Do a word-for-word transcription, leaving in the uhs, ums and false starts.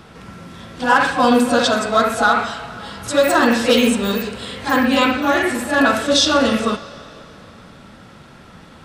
Platforms such as WhatsApp, Twitter, and Facebook can be employed to send official information